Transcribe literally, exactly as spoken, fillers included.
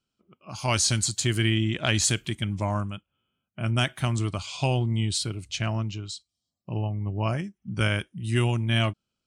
a high sensitivity aseptic environment. And that comes with a whole new set of challenges along the way that you're now